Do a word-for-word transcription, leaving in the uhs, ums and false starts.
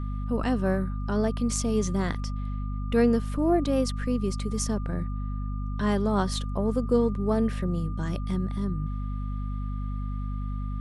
However, all I can say is that, during the four days previous to the supper, I lost all the gold won for me by M M